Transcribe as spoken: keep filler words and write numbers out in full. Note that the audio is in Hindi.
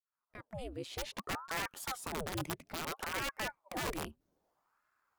अपनी विशिष्ट उत्पाद से संबंधित क्राइटेरिया का ध्यान दें।